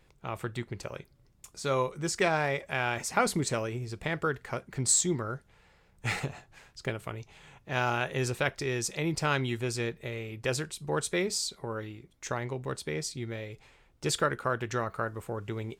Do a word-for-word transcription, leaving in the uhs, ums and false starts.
uh, for Duke Mutelli. So this guy, uh, his house Mutelli, he's a pampered co- consumer. It's kind of funny. Uh, his effect is anytime you visit a desert board space or a triangle board space, you may discard a card to draw a card before doing